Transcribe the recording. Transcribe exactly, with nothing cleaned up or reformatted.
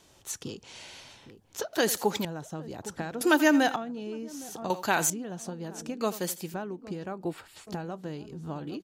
Co to jest kuchnia lasowiacka? Rozmawiamy o niej z okazji Lasowiackiego Festiwalu Pierogów w Stalowej Woli,